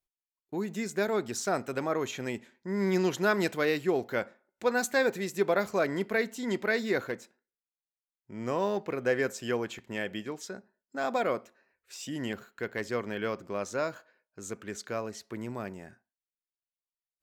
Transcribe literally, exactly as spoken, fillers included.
«Уйди с дороги, Санта доморощенный, не нужна мне твоя елка. Понаставят везде барахла, не пройти, не проехать». Но продавец елочек не обиделся. Наоборот, в синих, как озерный лед, глазах заплескалось понимание.